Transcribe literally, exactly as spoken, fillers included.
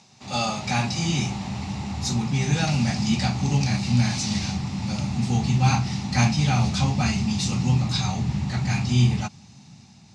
การที่สมมติมีเรื่องแบบนี้กับผู้ร่วมงานขึ้นมาใช่ไหมครับคุณโฟคิดว่าการที่เราเข้าไปมีส่วนร่วมกับเขากับการที่เรา